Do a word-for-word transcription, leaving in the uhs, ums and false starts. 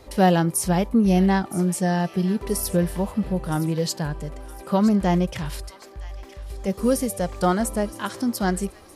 weil am zweiten Jänner unser beliebtes zwölf-Wochen-Programm wieder startet. Komm in deine Kraft. Der Kurs ist ab Donnerstag, achtundzwanzigsten